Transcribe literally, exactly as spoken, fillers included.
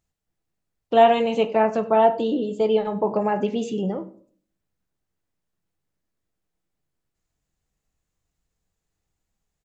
Claro, en ese caso para ti sería un poco más difícil, ¿no?